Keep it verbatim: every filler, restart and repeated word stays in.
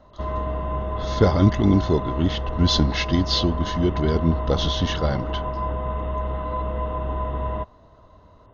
Verhandlungen vor Gericht müssen stets so geführt werden, dass es sich reimt.